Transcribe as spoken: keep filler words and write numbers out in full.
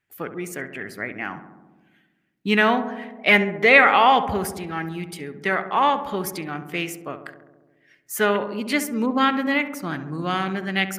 foot researchers right now. You know, and they're all posting on YouTube. They're all posting on Facebook. So you just move on to the next one, move on to the next